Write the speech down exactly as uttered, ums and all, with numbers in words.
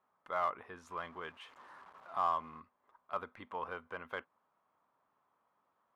about his language. Um, other people have been affected